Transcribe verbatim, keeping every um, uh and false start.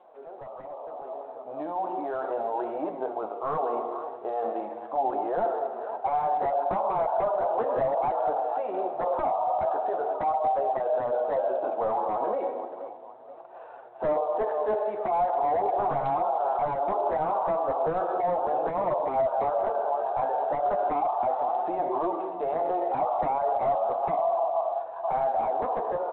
New here in Leeds. It was early in the school year. And uh, from my apartment window, I could see the pub. I could see the spot that they had uh, said this is where we're going to meet. So six fifty-five rolls around, and I look down from the third floor window of my apartment, and at seven o'clock, I can see a group standing outside of the pub. And I look at them